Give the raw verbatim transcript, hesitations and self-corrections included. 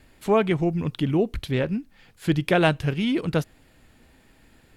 vorgehoben und gelobt werden für die Galanterie und das